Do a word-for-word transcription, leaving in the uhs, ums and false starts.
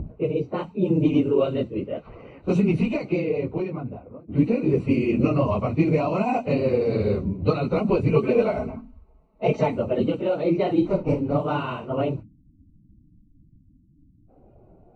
en esta individual de Twitter. Eso significa que puede mandar, ¿no? Twitter y decir, no, no, a partir de ahora eh, Donald Trump puede decir lo que le dé la gana. Exacto, pero yo creo que él ya ha dicho que no va, no va a